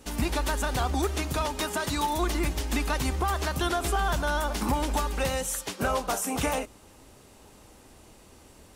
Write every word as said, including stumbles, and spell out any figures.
nikakaza na buti kaongeza juhudi, nikajipata tena sana. Mungu wa bless, naomba singe